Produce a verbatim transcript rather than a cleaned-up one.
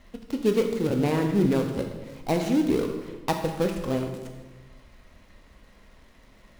to give it to a man who knows it, as you do, at the first glance.